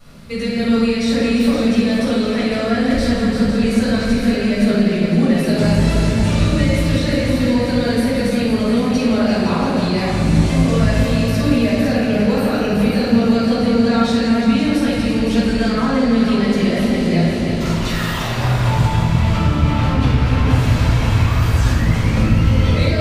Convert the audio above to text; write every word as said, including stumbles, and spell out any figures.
إذ النبوي الشريف مدينة الحيوان تشهد السنة احتفالية بالمناسبة تشترك في المؤتمر السياسي منظمة العربية وفي سوريا كرر وفد في دبر وتنظيم داعش العربي يسيطر مجددا على المدينة الأثرية.